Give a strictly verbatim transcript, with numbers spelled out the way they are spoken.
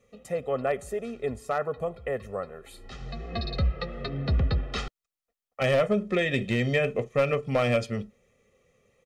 take on Night City in Cyberpunk Edgerunners. I haven't played the game yet. A friend of mine has been